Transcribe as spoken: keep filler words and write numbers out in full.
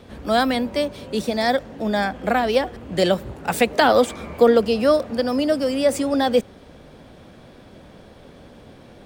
nuevamente y generar una rabia de los afectados con lo que yo denomino que hoy día ha sido una